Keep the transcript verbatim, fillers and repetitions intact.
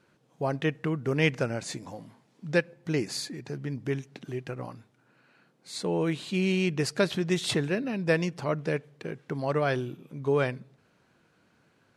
wanted to donate the nursing home. That place, it has been built later on. So he discussed with his children, and then he thought that uh, tomorrow I'll go and